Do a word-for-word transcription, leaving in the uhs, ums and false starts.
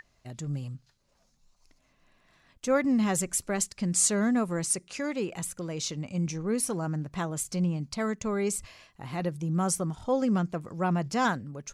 Adumim. Jordan has expressed concern over a security escalation in Jerusalem and the Palestinian territories ahead of the Muslim holy month of Ramadan, which